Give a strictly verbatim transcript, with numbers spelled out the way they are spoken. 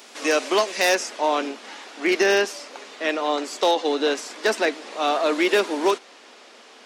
their blog has on readers and on store holders. Just like uh, a reader who wrote